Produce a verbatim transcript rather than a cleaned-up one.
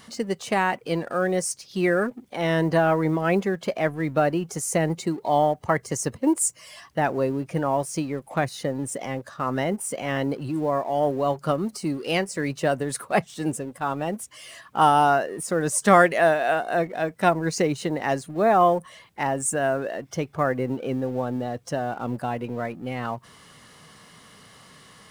to the chat in earnest here, and a reminder to everybody to send to all participants. That way we can all see your questions and comments, and you are all welcome to answer each other's questions and comments, uh, sort of start a, a, a conversation as well as uh, take part in, in the one that uh, I'm guiding right now.